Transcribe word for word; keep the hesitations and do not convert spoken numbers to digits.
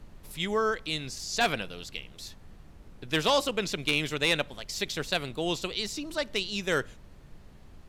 fewer in seven of those games. There's also been some games where they end up with like six or seven goals, so it seems like they either